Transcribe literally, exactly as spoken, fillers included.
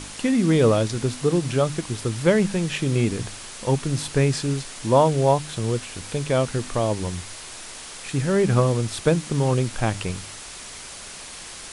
Kitty realized that this little junket was the very thing she needed: open spaces, long walks in which to think out her problem. She hurried home and spent the morning packing.